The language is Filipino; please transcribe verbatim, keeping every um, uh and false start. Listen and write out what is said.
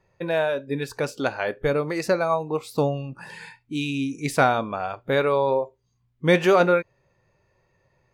na diniscuss lahat, pero may isa lang akong gustong i- isama. Pero medyo ano